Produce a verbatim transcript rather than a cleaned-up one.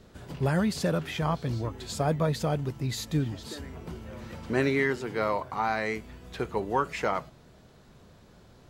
Larry set up shop and worked side by side with these students. Many years ago, I took a workshop